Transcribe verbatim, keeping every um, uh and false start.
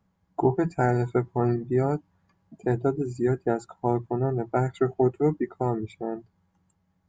گوگل تعرفه پایین بیاد، تعداد زیادی از کارکنان بخش خودرو بیکار می‌شن.